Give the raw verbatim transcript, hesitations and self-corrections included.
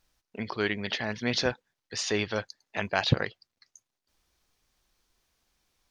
including the transmitter, receiver, and battery.